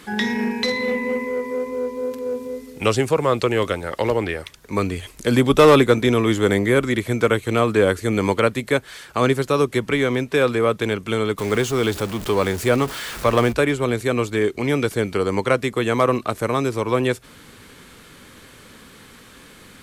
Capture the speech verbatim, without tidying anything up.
Nos informa Antonio Ocaña. Hola, buen día. Buen día. El diputado alicantino Luis Berenguer, dirigente regional de Acción Democrática, ha manifestado que previamente al debate en el Pleno del Congreso del Estatuto Valenciano, parlamentarios valencianos de Unión de Centro Democrático llamaron a Fernández Ordóñez